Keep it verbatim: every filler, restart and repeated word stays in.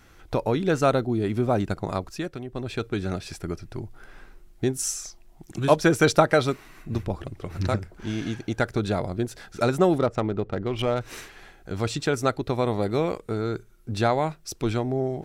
to o ile zareaguje i wywali taką aukcję, to nie ponosi odpowiedzialności z tego tytułu. Więc opcja jest też taka, że dupochron trochę, tak? I, i, i tak to działa. Więc, ale znowu wracamy do tego, że właściciel znaku towarowego y, działa z poziomu